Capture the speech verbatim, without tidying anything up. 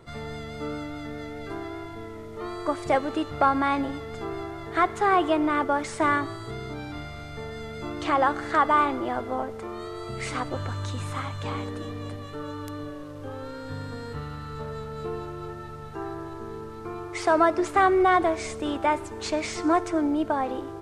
گفته بودید با منید، حتی اگه نباشم. کلاغ خبر می آورد شب با کی سر کردید. شما دوستم نداشتید، از چشماتون می بارید.